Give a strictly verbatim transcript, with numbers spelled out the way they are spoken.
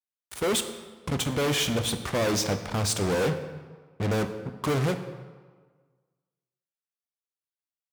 First perturbation of surprise had passed away. You know, good hit.